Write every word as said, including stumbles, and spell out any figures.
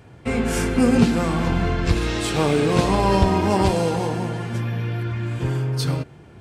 무너져요.